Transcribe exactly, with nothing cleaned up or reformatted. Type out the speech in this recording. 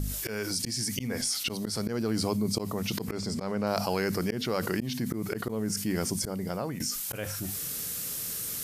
This is Ines, čo sme sa nevedeli zhodnúť celkom, čo to presne znamená, ale je to niečo ako Inštitút ekonomických a sociálnych analýz. Presne.